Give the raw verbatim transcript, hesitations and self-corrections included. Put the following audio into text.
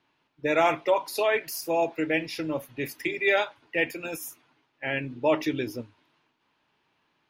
There are toxoids for prevention of diphtheria, tetanus, and botulism.